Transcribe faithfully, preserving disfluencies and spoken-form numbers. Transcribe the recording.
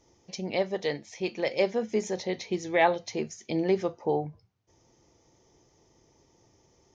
evidence Hitler ever visited his relatives in Liverpool.